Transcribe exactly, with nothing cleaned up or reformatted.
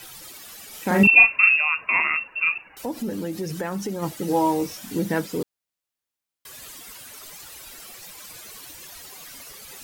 Trying ultimately just bouncing off the walls with absolute